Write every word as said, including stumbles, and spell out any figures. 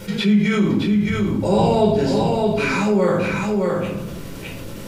To you, to you, all this, all power, power,